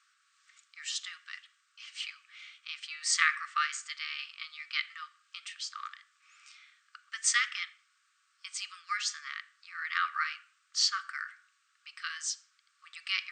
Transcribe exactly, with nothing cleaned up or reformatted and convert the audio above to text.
You're stupid if you if you sacrifice today and you're getting no interest on it. But second, it's even worse than that. You're an outright sucker, because when you get your